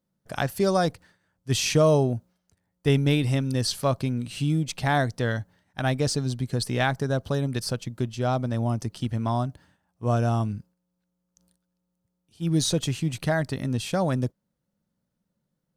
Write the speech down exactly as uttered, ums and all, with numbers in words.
I feel like the show, they made him this fucking huge character, and I guess it was because the actor that played him did such a good job and they wanted to keep him on. But um, he was such a huge character in the show, and the